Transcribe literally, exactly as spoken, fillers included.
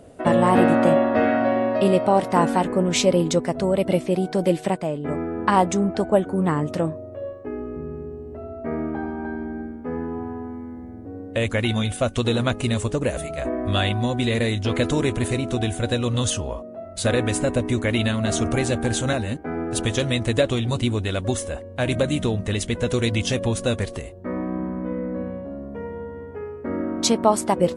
parlare di te e le porta a far conoscere il giocatore preferito del fratello, ha aggiunto qualcun altro. È carino il fatto della macchina fotografica, ma Immobile era il giocatore preferito del fratello non suo. Sarebbe stata più carina una sorpresa personale? Specialmente dato il motivo della busta, ha ribadito un telespettatore di C'è posta per te. C'è posta per